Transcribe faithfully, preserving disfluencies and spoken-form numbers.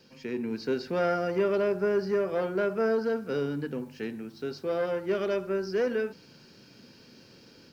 Chez nous ce soir, il y aura la veuse, il y aura la veuse, venez donc chez nous ce soir, il y aura la veuse et le...